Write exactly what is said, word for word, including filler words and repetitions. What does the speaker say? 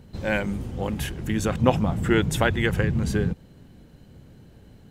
Ähm, und wie gesagt, nochmal, für Zweitliga-Verhältnisse